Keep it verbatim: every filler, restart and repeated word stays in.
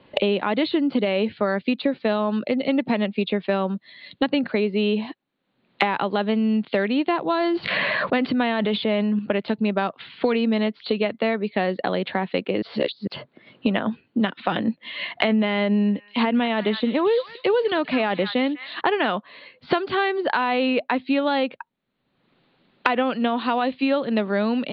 a audition today for a feature film, an independent feature film, nothing crazy. At eleven thirty that was, went to my audition, but it took me about forty minutes to get there because L A traffic is just, you know, not fun. And then had my audition. It was it was an okay audition. I don't know. Sometimes I I feel like I don't know how I feel in the room.